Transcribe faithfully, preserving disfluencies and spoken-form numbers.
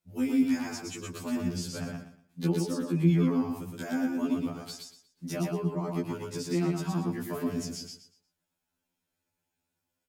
way past what you were planning to spend. Don't start the new year off with bad money vibes. Download Rocket Money to stay on top of your finances.